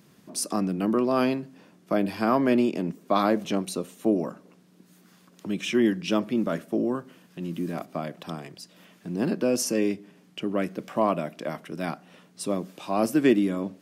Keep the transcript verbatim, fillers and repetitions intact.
On the number line, find how many in five jumps of four. Make sure you're jumping by four, and you do that five times. And then it does say to write the product after that. So I'll pause the video,